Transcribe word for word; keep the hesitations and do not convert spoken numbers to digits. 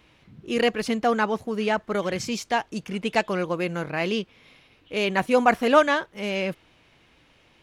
y representa una voz judía progresista y crítica con el gobierno israelí. Eh, nació en Barcelona, eh,